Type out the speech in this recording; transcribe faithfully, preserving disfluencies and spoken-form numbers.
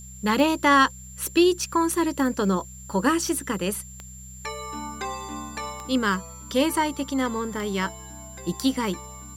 ナレーター、スピーチコンサルタントの小川静香です。今、経済的な問題や生きがい、